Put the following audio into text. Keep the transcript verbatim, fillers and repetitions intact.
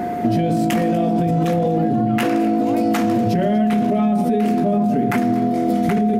Just get up and go. Journey across this country.